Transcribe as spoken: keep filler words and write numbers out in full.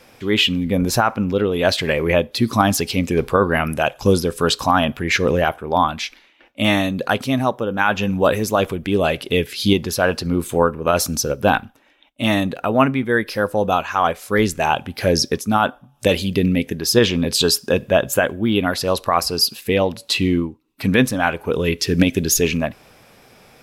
situation. Again, this happened literally yesterday. We had two clients that came through the program that closed their first client pretty shortly after launch. And I can't help but imagine what his life would be like if he had decided to move forward with us instead of them. And I want to be very careful about how I phrase that, because it's not that he didn't make the decision. It's just that that's that we in our sales process failed to convince him adequately to make the decision that